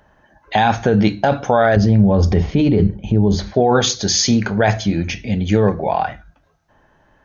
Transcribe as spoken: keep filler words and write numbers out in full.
After the uprising was defeated, he was forced to seek refuge in Uruguay.